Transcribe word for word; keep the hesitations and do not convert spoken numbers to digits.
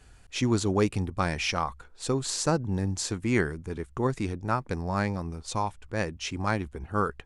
She was awakened by a shock, so sudden and severe that if Dorothy had not been lying on the soft bed she might have been hurt.